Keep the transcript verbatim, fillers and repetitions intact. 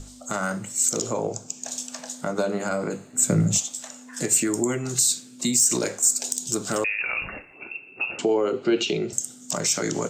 and fill hole, and then you have it finished. If you wouldn't deselect the parallel for bridging, I'll show you what